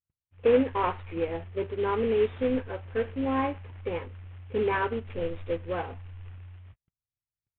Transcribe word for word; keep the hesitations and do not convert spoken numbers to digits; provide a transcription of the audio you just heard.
In Austria, the denomination of personalized stamps can now be changed as well.